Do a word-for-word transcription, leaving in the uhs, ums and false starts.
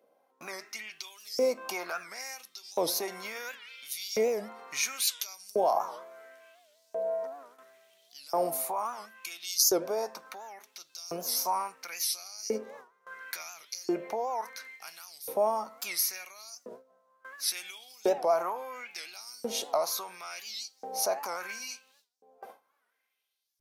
M'est-il donné que la mère de mon Seigneur vienne jusqu'à moi? L'enfant qu'Élisabeth porte dans son tressail, car elle porte un enfant qui sera, selon les paroles de l'ange à son mari Zacharie,